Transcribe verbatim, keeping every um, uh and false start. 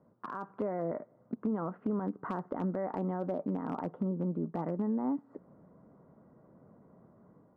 after, you know, a few months past Ember, I know that now I can even do better than this.